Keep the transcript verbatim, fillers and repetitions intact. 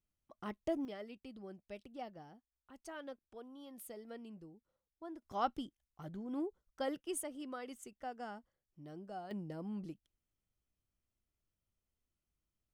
ಅಟ್ಟದ್ ಮ್ಯಾಲಿಟ್ಟಿದ್ ಒಂದ್ ಪೆಟಗ್ಯಾಗ ಅಚಾನಕ್ ಪೊನ್ನಿಯಿನ್ ಸೆಲ್ವನ್ನಿಂದು ಒಂದ್ ಕಾಪಿ ಅದೂನೂ ಕಲ್ಕಿ ಸಹಿ ಮಾಡಿದ್ ಸಿಕ್ಕಾಗ ನಂಗ ನಂಬ್ಲಿಕ್